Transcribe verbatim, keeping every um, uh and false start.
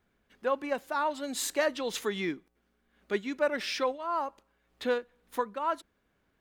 There'll be a thousand schedules for you. But you better show up to for God's.